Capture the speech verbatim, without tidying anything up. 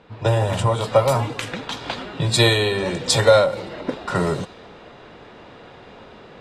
네, 좋아졌다가 이제 제가 그